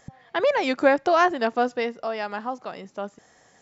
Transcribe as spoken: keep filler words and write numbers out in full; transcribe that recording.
I mean like you could have told us in the first place oh ya my house got install